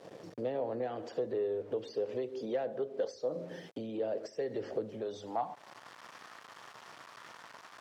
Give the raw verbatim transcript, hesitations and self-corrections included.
mais on est en train de, d'observer qu'il y a d'autres personnes qui accèdent frauduleusement